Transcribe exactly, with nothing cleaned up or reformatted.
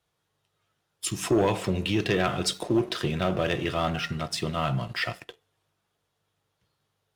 Zuvor fungierte er als Co-Trainer bei der iranischen Nationalmannschaft.